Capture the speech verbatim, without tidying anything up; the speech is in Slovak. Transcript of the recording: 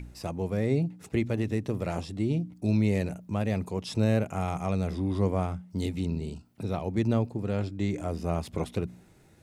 Sabovej. V prípade tejto vraždy umie Marian Kočner a Alena Žúžová nevinní za objednávku vraždy a za sprostredkovanie.